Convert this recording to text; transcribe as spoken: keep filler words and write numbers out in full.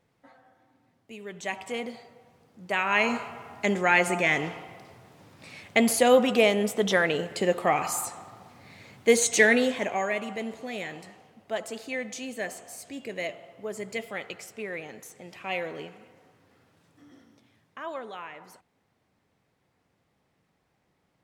be rejected, die, and rise again. And so begins the journey to the cross. This journey had already been planned, but to hear Jesus speak of it was a different experience entirely. Our lives